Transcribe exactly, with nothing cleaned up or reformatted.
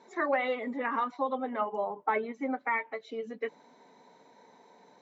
her way into the household of a noble by using the fact that she is a dis-